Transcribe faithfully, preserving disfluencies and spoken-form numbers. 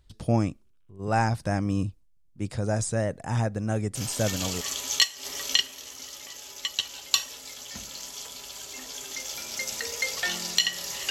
Point laughed at me because I said I had the Nuggets in seven over.